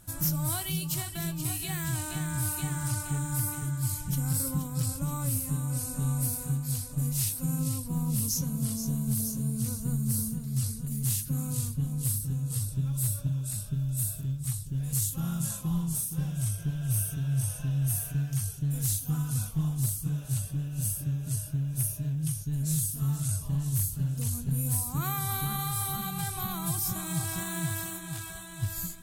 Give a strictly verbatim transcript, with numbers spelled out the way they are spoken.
زاری که به میگن کربلای عشق موسی عشق دنیا